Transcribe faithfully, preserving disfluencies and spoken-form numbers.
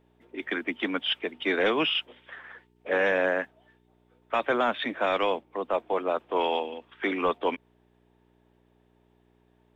η κριτική με τους Κερκυραίους. Ε, θα ήθελα να συγχαρώ πρώτα απ' όλα το φίλο το